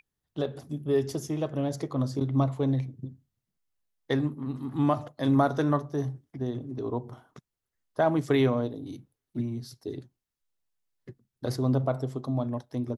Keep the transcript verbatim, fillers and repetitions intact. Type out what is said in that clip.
La- de hecho, sí, la primera vez que conocí el mar fue en el, el, ma- el mar del norte de, de Europa. Estaba muy frío, eh, y, y este, la segunda parte fue como al norte de Inglaterra.